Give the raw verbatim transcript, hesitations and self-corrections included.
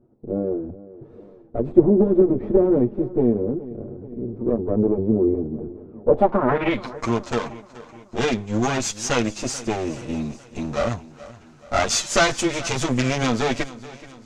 예. 아직 좀 홍보가 필요하네, 키스테이는. 누가 만들었는지 모르겠는데. 어쨌든 왜 이리 그렇죠? 왜 유월 십사일이 키스데이인가요? 아, 십사일 쪽이 계속 밀리면서 이렇게